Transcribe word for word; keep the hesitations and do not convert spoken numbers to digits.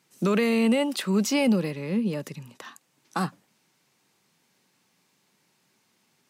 노래는 조지의 노래를 이어드립니다. 아,